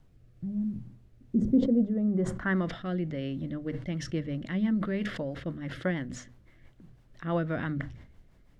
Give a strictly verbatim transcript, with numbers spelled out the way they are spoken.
I am, especially during this time of holiday, you know, with Thanksgiving, I am grateful for my friends. However, I'm